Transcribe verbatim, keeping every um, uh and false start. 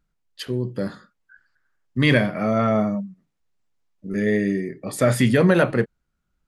Chuta. Mira, ah, de, o sea, si yo me la preparo